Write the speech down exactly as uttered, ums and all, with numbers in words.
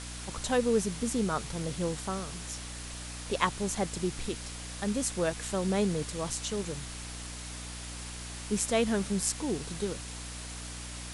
October was a busy month on the hill farms. The apples had to be picked, and this work fell mainly to us children. We stayed home from school to do it.